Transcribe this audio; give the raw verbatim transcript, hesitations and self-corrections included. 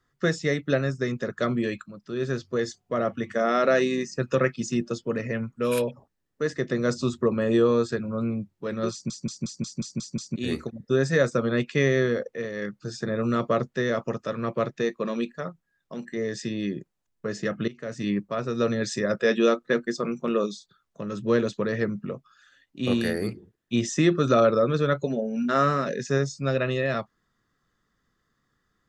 Pues sí hay planes de intercambio y como tú dices, pues para aplicar hay ciertos requisitos, por ejemplo, pues que tengas tus promedios en unos buenos y Sí, como tú decías, también hay que eh, pues tener una parte, aportar una parte económica, aunque si pues si aplicas y pasas la universidad te ayuda, creo que son con los con los vuelos, por ejemplo. ok. Y y sí, pues la verdad me suena como una esa es una gran idea.